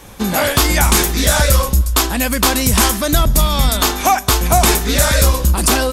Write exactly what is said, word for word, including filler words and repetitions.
And everybody having a ball. Until